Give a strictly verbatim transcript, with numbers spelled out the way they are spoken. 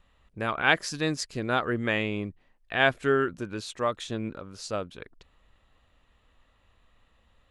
Now, accidents cannot remain after the destruction of the subject.